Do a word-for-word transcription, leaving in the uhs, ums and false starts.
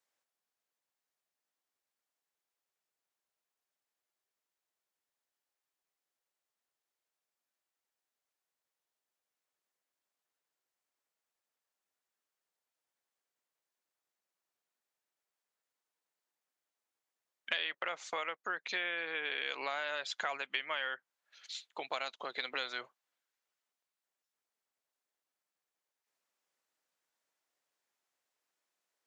É ir pra fora porque lá a escala é bem maior comparado com aqui no Brasil.